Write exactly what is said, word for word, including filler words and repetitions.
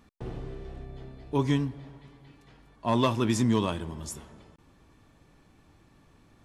O gün Allah'la bizim yol ayrımımızdı.